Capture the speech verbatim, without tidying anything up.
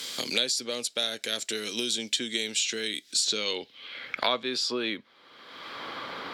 Um, nice to bounce back after losing two games straight. So, obviously,